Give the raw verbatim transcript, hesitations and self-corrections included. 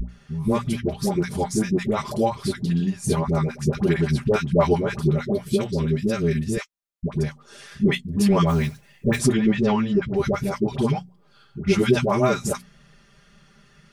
vingt-huit pour cent des Français déclarent croire ce qu'ils lisent sur Internet, d'après les résultats du baromètre de la confiance dans les médias réalisés en Angleterre. Mais dis-moi Marine, est-ce que les médias en ligne ne pourraient pas faire autrement ? Je veux dire par là, ça